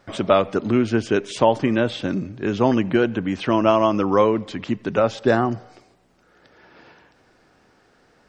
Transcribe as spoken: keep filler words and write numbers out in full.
It's about that loses its saltiness and is only good to be thrown out on the road to keep the dust down.